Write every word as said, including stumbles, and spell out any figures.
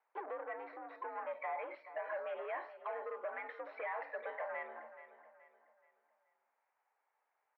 d'organismes comunitaris, de famílies o d'agrupaments socials de tota mena.